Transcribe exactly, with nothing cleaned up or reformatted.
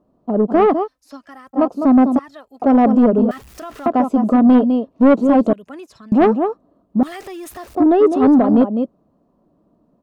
अरुका सकारात्मक समाचार र उपलब्धिहरू मात्र प्रकाशित गर्ने वेबसाइटहरू पनि छन् र मलाई त यस्ता कुनै छन् भन्ने